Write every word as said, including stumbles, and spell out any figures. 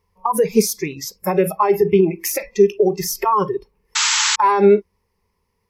other histories that have either been accepted or discarded. Um,